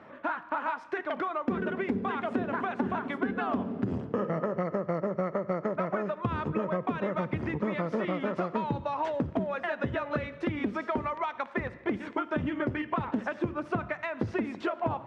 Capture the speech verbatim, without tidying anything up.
Ha ha ha, stick, I'm gonna run the beatbox in the best fucking rhythm. Now with the mind-blowing body rocking D J M C, to all the homeboys and the young ladies, we're gonna rock a fist beat with the human beatbox, and to the sucker M Cs, jump off